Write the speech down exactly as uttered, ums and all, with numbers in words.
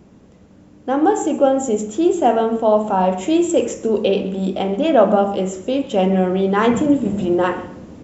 number sequence is T seven four five three six two eight B and date of birth is fifth January nineteen fifty nine